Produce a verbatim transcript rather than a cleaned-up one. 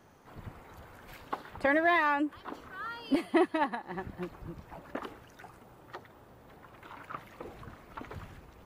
Turn around. I'm trying.